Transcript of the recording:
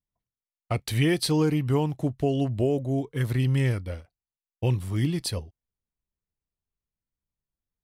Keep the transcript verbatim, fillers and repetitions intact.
Ответила ребенку полубогу Эвримеда. Он вылетел.